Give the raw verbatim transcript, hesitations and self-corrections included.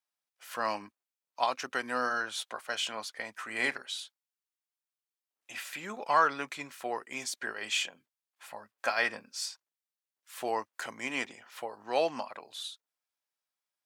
from entrepreneurs, professionals, and creators. If you are looking for inspiration, for guidance, for community, for role models,